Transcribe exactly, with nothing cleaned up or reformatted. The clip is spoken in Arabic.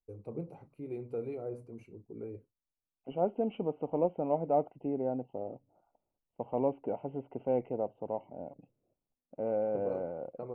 طب انت حكي لي، انت ليه عايز تمشي من الكلية؟ مش عايز تمشي، بس خلاص يعني الواحد قعد كتير يعني ف... فخلاص ك- حاسس كفاية كده بصراحة يعني. طب بقى آه... خمس